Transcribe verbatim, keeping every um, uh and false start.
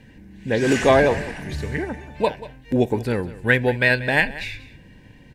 Negalucario, you're still here. Well, welcome to Rainbow Man match.